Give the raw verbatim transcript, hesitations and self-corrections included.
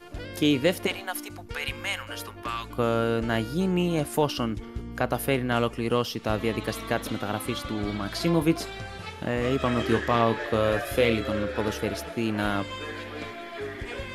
Και η δεύτερη είναι αυτή που περιμένουν στον ΠΑΟΚ να γίνει εφόσον καταφέρει να ολοκληρώσει τα διαδικαστικά της μεταγραφής του Μαξίμοβιτς. Ε, είπαμε ότι ο ΠΑΟΚ θέλει τον ποδοσφαιριστή να